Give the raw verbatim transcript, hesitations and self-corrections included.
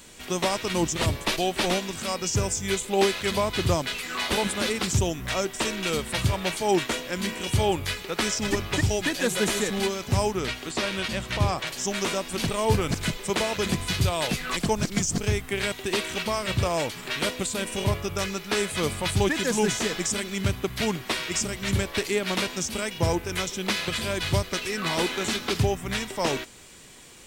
De waternoodsramp, boven honderd graden Celsius vloog ik in waterdamp. Props naar Edison, uitvinden van grammofoon en microfoon. Dat is hoe het begon en dat is hoe we het houden. We zijn een echtpaar, zonder dat we trouwden. Verbaal ben ik vitaal en kon ik niet spreken, rapte ik gebarentaal. Rappers zijn verrotter dan het leven, van Floortje Bloem. Ik strijk niet met de poen, ik strijk niet met de eer, maar met een strijkbout. En als je niet begrijpt wat dat inhoudt, dan zit er bovenin fout.